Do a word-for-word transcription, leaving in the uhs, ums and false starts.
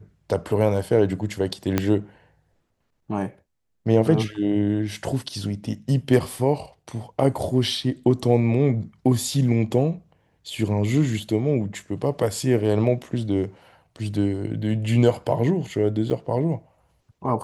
t'as plus rien à faire et du coup, tu vas quitter le jeu. Ouais. Mais en fait, Ouais, je, je trouve qu'ils ont été hyper forts pour accrocher autant de monde aussi longtemps sur un jeu justement où tu peux pas passer réellement plus de plus de, de- d'une heure par jour, tu vois, deux heures par jour.